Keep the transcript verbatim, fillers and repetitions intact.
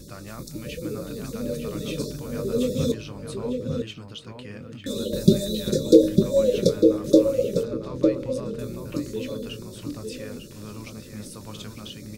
pytania. Myśmy na te pytania starali się odpowiadać na bieżąco. Wydaliśmy też takie biuletyny, gdzie publikowaliśmy na stronie internetowej. Poza tym robiliśmy też konsultacje w różnych miejscowościach naszej gminy.